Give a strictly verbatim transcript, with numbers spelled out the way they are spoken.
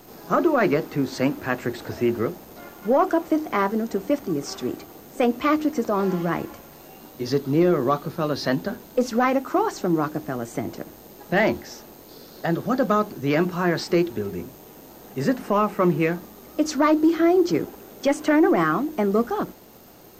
How do I get to Saint Patrick's Cathedral? Walk up Fifth Avenue to fiftieth Street. Saint Patrick's is on the right. Is it near Rockefeller Center? It's right across from Rockefeller Center. Thanks. And what about the Empire State Building? Is it far from here? It's right behind you. Just turn around and look up.